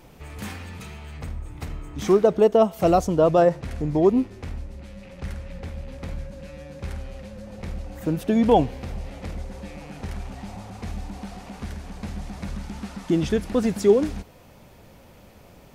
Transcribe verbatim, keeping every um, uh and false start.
Die Schulterblätter verlassen dabei den Boden. Fünfte Übung. Geh in die Stützposition.